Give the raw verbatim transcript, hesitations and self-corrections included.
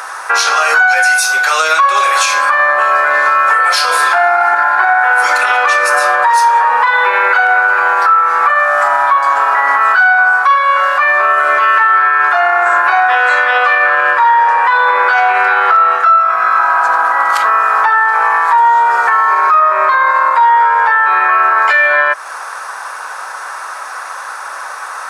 Желаю угодить Николаю Антоновичу. Ромашов выиграл часть.